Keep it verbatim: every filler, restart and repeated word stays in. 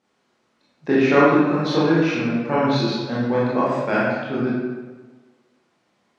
They shouted consolation and promises and went off back to the